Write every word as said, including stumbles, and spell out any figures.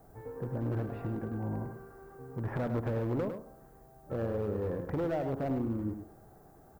ከዛም ረብሽን ደሞ ወደ ስራ ቦታ ብሎ ከሌላ ቦታም